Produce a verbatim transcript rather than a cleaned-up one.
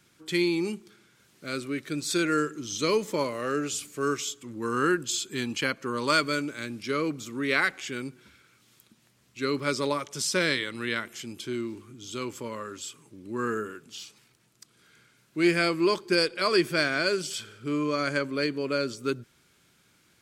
As we consider Zophar's first words in chapter eleven and Job's reaction. Job has a lot to say in reaction to Zophar's words. We have looked at Eliphaz, who I have labeled as the